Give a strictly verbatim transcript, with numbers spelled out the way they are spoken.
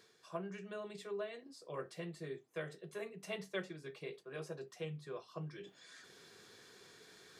one hundred millimeter lens, or ten to thirty. I think ten to thirty was their kit, but they also had a ten to one hundred.